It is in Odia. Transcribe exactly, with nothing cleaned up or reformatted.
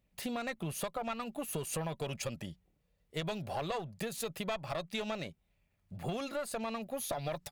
ପ୍ରାର୍ଥୀମାନେ କୃଷକମାନଙ୍କୁ ଶୋଷଣ କରୁଛନ୍ତି ଏବଂ ଭଲ ଉଦ୍ଦେଶ୍ୟ ଥିବା ଭାରତୀୟମାନେ ଭୁଲରେ ସେମାନଙ୍କୁ ସମର୍ଥନ